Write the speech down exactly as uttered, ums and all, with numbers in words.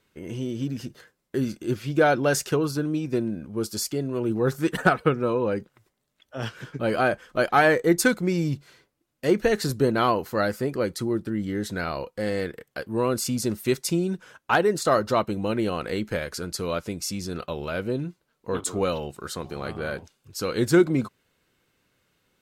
he, he he if he got less kills than me, then was the skin really worth it? I don't know. Like, like I like I it took me. Apex has been out for I think like two or three years now, and we're on season fifteen. I didn't start dropping money on Apex until I think season eleven or twelve or something wow. like that. So it took me